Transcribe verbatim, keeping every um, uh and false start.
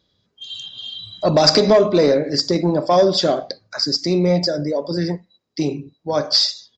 A basketball player is taking a foul shot as his teammates on the opposing team watch.